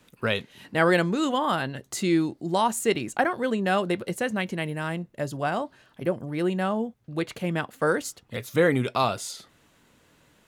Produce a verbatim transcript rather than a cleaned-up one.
Right. Now we're going to move on to Lost Cities. I don't really know. They, it says nineteen ninety-nine as well. I don't really know which came out first. It's very new to us.